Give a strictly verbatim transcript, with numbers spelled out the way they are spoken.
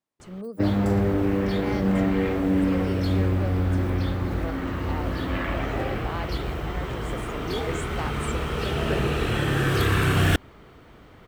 to move it. And really, if you're willing to look at the whole body and energy system as that same thing.